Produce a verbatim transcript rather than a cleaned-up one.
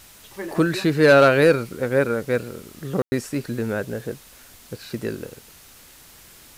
كل شيء فيها راه غير غير غير لوجيستيك اللي ما عندناش هادشي ديال